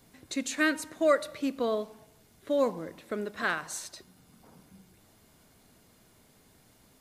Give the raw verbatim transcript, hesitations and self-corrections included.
to transport people forward from the past.